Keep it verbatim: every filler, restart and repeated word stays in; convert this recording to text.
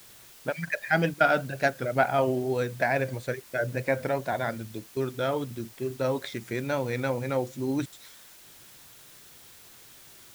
لمّا كانت حامل بقى الدكاترة بقى، وأنت عارف مصاريف بقى الدكاترة، وتعالَ عند الدكتور ده والدكتور ده واكشف هنا وهنا وهنا وفلوس.